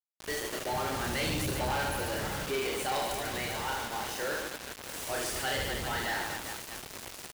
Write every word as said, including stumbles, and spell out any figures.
This is the bottom. I may use the bottom for the gig itself, or I may not, I'm not sure. I'll just cut it and find out.